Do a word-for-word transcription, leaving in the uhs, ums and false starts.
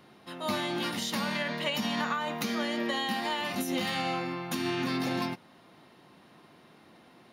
When you show your pain, I play there too.